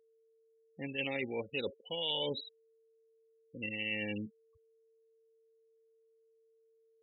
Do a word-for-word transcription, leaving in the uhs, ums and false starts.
and then I will hit a pause and